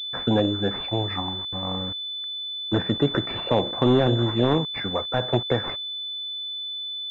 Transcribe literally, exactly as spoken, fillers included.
personnalisation, genre euh, le fait est que tu sois en première vision, je vois pas ton perso.